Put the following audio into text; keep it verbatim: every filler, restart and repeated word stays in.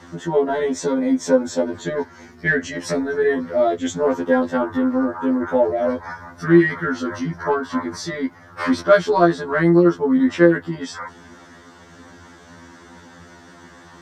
two oh nine, eight seven eight, seven seven two. Here at Jeeps Unlimited, uh, just north of downtown Denver, Denver, Colorado. Three acres of Jeep parts. You can see we specialize in Wranglers, but we do Cherokees,